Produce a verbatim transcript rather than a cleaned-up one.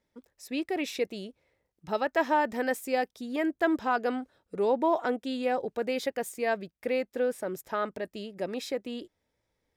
स्वीकरिष्यति, भवतः धनस्य कियन्तं भागं रोबो अङ्कीय उपदेशकस्य विक्रेतृ संस्थां प्रति गमिष्यति?